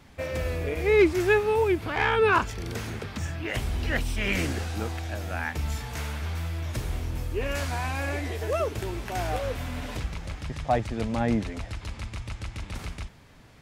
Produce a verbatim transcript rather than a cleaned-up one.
This is a forty pounder! Get, get in! Look at that! Yeah, man! Woo! This place is amazing.